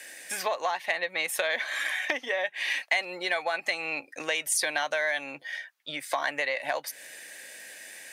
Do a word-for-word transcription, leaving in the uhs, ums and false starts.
this is what life handed me. So, yeah. And, you know, one thing leads to another and you find that it helps.